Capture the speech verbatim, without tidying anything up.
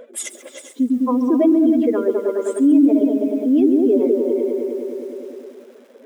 She's also been featured on C N N, E S P N,